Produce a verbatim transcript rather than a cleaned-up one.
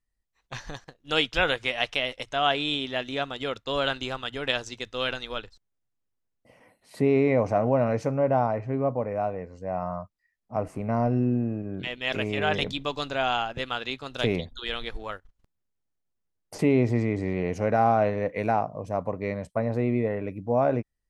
No, y claro, es que, es que estaba ahí la Liga Mayor, todos eran ligas mayores, así que todos eran iguales. Sí, o sea, bueno, eso no era, eso iba por edades, o sea, al final, Me, me refiero al eh, equipo contra de Madrid contra quien sí, tuvieron que jugar. sí, sí, sí, sí, eso era el, el A, o sea, porque en España se divide el equipo A, el